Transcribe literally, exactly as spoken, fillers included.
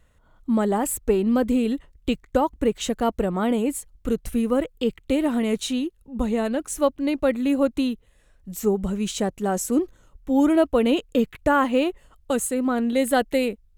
मला स्पेनमधील टिकटॉक प्रेक्षकाप्रमाणेच पृथ्वीवर एकटे राहण्याची भयानक स्वप्ने पडली होती, जो भविष्यातला असून पूर्णपणे एकटा आहे असे मानले जाते.